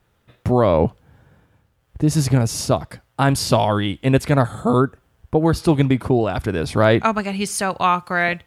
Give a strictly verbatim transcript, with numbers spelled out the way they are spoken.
bro, this is going to suck. I'm sorry. And it's going to hurt, but we're still going to be cool after this, right? Oh my God, he's so awkward.